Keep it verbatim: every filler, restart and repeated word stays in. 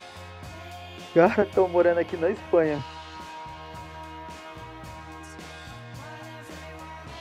Cara, tô morando aqui na Espanha.